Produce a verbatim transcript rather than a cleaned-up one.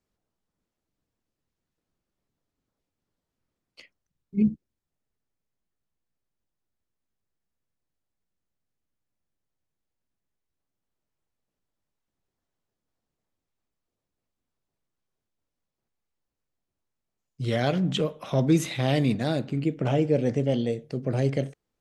यार जो हॉबीज है नहीं ना, क्योंकि पढ़ाई कर रहे थे पहले, तो पढ़ाई कर